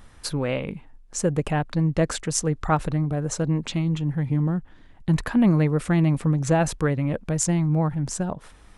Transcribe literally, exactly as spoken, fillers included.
"Sway," said the captain, dexterously profiting by the sudden change in her humor, and cunningly refraining from exasperating it by saying more himself.